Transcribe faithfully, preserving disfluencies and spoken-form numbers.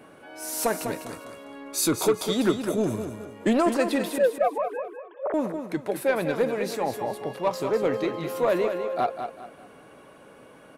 cinq mètres. Ce croquis le prouve. Une autre étude prouve que pour faire une révolution en France, pour pouvoir se révolter, il faut aller à